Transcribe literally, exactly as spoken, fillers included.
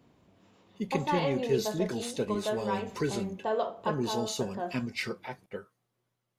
He continued his legal studies while imprisoned and was also an amateur actor.